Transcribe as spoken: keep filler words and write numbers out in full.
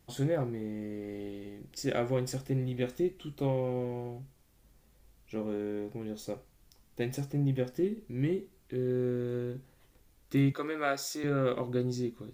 Pensionnaire, mais tu sais, avoir une certaine liberté tout en. Genre, euh, comment dire ça? T'as une certaine liberté, mais euh, t'es quand même assez euh, organisé, quoi.